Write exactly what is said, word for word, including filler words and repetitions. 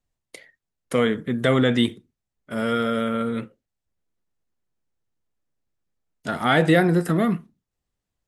طيب الدولة دي آه عادي يعني، ده تمام.